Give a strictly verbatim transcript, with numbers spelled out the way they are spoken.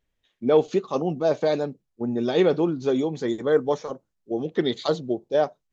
لو في قانون بقى فعلا، وان اللعيبه دول زيهم زي باقي البشر وممكن يتحاسبوا وبتاع،